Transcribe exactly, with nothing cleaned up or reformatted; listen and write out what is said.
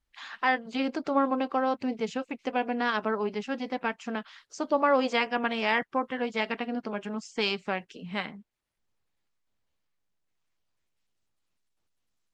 আর যেহেতু তোমার মনে করো তুমি দেশেও ফিরতে পারবে না, আবার ওই দেশেও যেতে পারছো না, তো তোমার ওই জায়গা মানে এয়ারপোর্টের ওই জায়গাটা কিন্তু তোমার জন্য সেফ আর কি। হ্যাঁ।